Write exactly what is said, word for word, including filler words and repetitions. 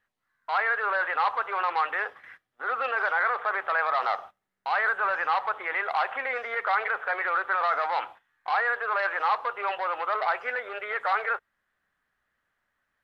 ஆயிரத்தி தொள்ளாயிரத்தி நாற்பத்தி ஒன்றாம் ஆண்டு விருதுநகர் நகரசபை தலைவரானார். ஆயிரத்தி தொள்ளாயிரத்தி நாற்பத்தி ஏழில் அகில இந்திய காங்கிரஸ் கமிட்டி உறுப்பினராகவும் ஆயிரத்தி தொள்ளாயிரத்தி நாற்பத்தி ஒன்பது முதல் அகில இந்திய காங்கிரஸ்